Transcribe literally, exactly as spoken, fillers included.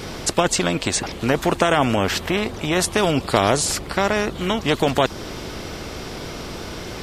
spațiile închise. Nepurtarea măștii este un caz care nu e compatibil